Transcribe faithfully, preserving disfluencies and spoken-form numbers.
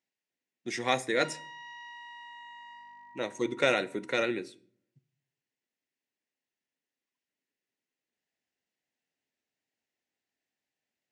Do churrasco, tá ligado? Não, foi do caralho, foi do caralho mesmo.